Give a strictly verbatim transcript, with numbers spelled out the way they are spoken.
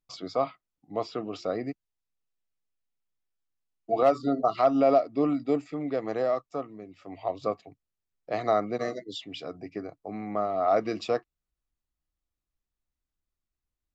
مصري صح؟ مصري بورسعيدي. وغزل المحلة لا، دول دول فيهم جماهيرية أكتر من في محافظاتهم. إحنا عندنا هنا مش مش قد كده، هم عادل شكل.